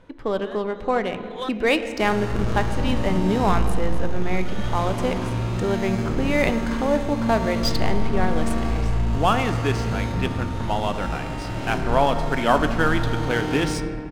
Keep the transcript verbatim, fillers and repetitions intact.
Political reporting. He breaks down the complexities and nuances of American politics, delivering clear and colorful coverage to N P R listeners. Why is this night different from all other nights? After all, it's pretty arbitrary to declare this